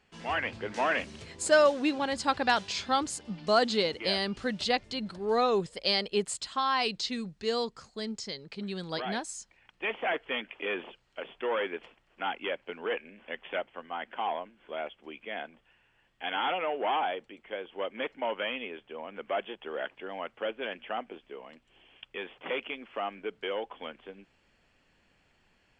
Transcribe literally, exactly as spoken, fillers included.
Morning. Good morning. So we want to talk about Trump's budget yeah. and projected growth, and its tie to Bill Clinton. Can you enlighten right. us? This, I think, is a story that's not yet been written, except for my columns last weekend. And I don't know why, because what Mick Mulvaney is doing, the budget director, and what President Trump is doing is taking from the Bill Clinton